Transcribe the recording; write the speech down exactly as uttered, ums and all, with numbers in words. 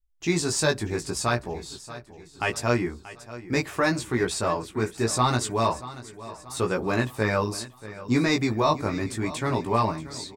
Jesus said to his disciples, I tell you, make friends for yourselves with dishonest wealth, so that when it fails, you may be welcome into eternal dwellings.